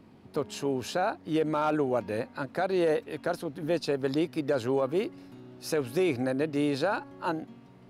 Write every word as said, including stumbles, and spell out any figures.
To čusa je malo vode, a kar, je, kar so več veliki dažovi, se vzdigne nediža, a